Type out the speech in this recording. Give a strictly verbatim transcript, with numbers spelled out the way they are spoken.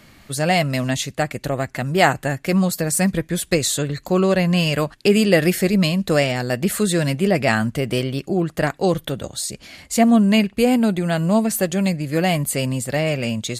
Gerusalemme è una città che trova cambiata, che mostra sempre più spesso il colore nero ed il riferimento è alla diffusione dilagante degli ultra-ortodossi. Siamo nel pieno di una nuova stagione di violenze in Israele e in Cisgiordania.